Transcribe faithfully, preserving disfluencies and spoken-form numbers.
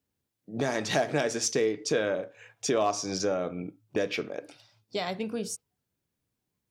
antagonize the state to to Austin's um, detriment. Yeah, I think we've